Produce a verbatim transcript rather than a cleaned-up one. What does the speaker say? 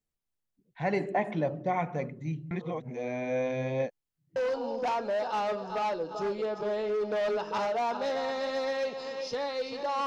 هل الاكله بتاعتك دي دم اول توی بین الحرمین شیدا